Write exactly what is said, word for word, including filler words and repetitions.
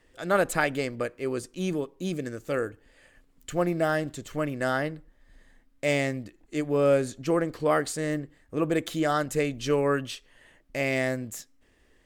not a tie game, but it was evil, even in the third, twenty-nine to twenty-nine. And it was Jordan Clarkson, a little bit of Keontae George, and